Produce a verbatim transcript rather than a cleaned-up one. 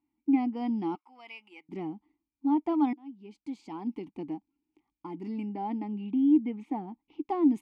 ನ್ಯಾಗ ನಾಲ್ಕೂವರೆಗೆ ಎದ್ರ ವಾತಾವರಣ ಎಷ್ಟು ಶಾಂತ ಇರ್ತದ. ಅದ್ರಲ್ಲಿಂದ ನಂಗೆ ಇಡೀ ದಿವಸ ಹಿತ ಅನಿಸ್ತದ.